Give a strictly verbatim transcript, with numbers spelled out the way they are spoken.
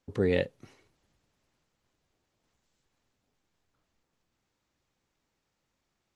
appropriate.